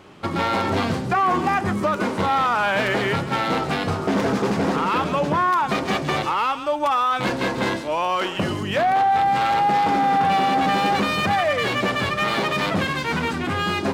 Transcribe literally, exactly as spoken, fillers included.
Don't let the fuzzy fight. I'm the one, I'm the one for you, yeah.